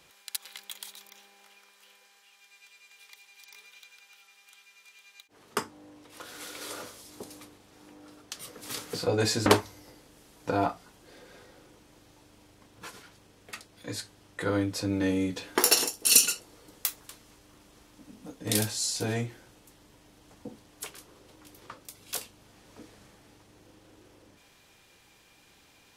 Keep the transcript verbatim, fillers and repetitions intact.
So this is that is going to need the E S C.